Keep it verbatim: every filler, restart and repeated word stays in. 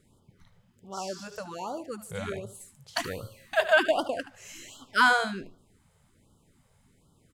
Wild with the Wild? Let's yeah. do this. Sure. um,